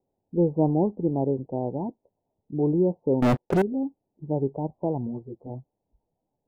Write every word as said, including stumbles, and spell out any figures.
Des de molt primerenca edat volia ser una estrella i dedicar-se a la música.